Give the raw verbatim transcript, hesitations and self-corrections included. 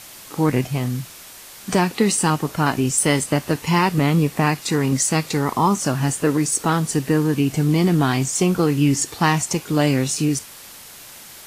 Ported him. Doctor Salpapati says that the pad manufacturing sector also has the responsibility to minimize single-use plastic layers used